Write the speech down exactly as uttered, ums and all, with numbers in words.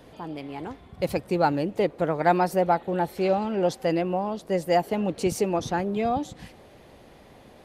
pandemia, ¿no? Efectivamente, programas de vacunación los tenemos desde hace muchísimos años.